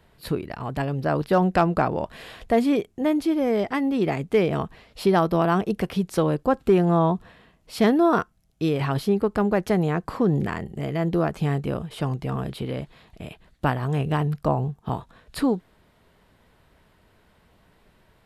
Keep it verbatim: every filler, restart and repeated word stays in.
嘴啦，哦，大家毋知有这种感觉无？但是咱这个案例内底哦，是老大人伊家去做的决定哦，是安怎伊的后生佫感觉遮尔啊困难？诶，咱拄啊听到上重的一个诶，别人的眼光吼，厝。